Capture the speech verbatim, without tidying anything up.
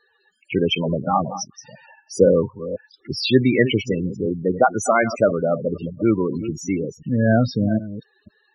traditional McDonald's. So uh, it should be interesting. They, they've got the signs covered up, but if you Google it, you can see it. Yeah, I've seen it.